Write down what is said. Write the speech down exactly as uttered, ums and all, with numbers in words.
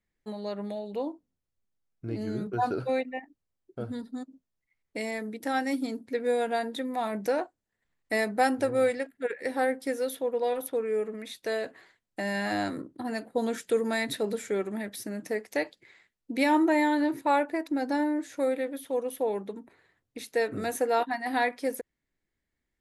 anılarım oldu. Ne gibi? Hmm, Ben Mesela. böyle Heh. Hı hı. Ee, bir tane Hintli bir öğrencim vardı. Ee, ben de Oo. böyle herkese sorular soruyorum işte. Ee, Hani konuşturmaya çalışıyorum hepsini tek tek. Bir anda yani fark etmeden şöyle bir soru sordum. İşte Hı. mesela hani herkese